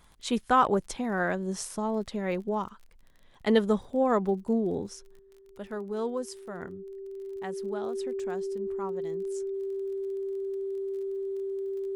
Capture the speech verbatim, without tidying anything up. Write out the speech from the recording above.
She thought with terror of this solitary walk, and of the horrible ghouls, but her will was firm, as well as her trust in Providence.